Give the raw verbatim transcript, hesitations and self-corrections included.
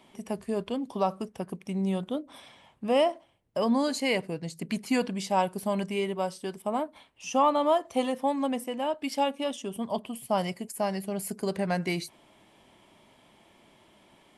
takıyordun, kulaklık takıp dinliyordun ve onu şey yapıyordun, işte bitiyordu bir şarkı, sonra diğeri başlıyordu falan. Şu an ama telefonla mesela bir şarkıyı açıyorsun, otuz saniye kırk saniye sonra sıkılıp hemen değiştiriyorsun.